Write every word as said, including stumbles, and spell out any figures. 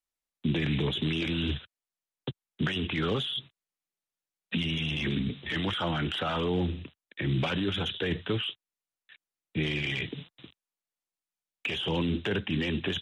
del dos mil veintidós y hemos avanzado en varios aspectos eh, que son pertinentes